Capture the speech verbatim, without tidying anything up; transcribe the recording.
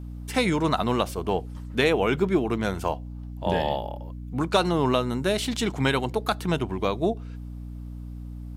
세율은 안 올랐어도 내 월급이 오르면서 어, 네. 물가는 올랐는데 실질 구매력은 똑같음에도 불구하고